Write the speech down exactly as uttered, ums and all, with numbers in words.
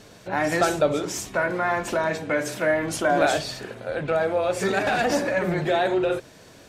And stunt double, stuntman slash best friend slash, slash uh, driver slash every guy who does